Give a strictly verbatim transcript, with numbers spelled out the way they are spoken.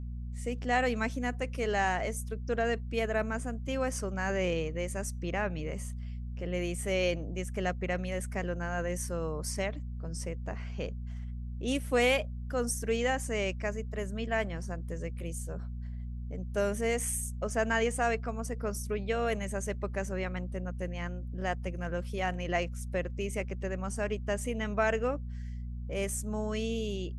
Sí, claro, imagínate que la estructura de piedra más antigua es una de, de esas pirámides, que le dicen, dice que la pirámide escalonada de Zoser, con Z, G, y fue construida hace casi tres mil años antes de Cristo. Entonces, o sea, nadie sabe cómo se construyó. En esas épocas obviamente no tenían la tecnología ni la experticia que tenemos ahorita. Sin embargo, es muy